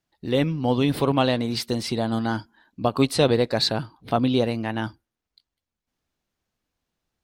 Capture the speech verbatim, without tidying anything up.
Lehen modu informalean iristen ziren hona, bakoitza bere kasa, familiarengana.